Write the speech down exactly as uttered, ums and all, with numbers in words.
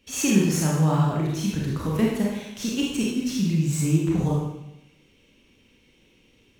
Difficile de savoir le type de crevette qui était utilisé pour